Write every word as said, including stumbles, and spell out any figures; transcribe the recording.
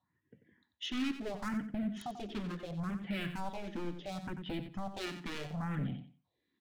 شاید واقعا اون چیزی که میخوام تغییر رویکرد جدی در درمانه.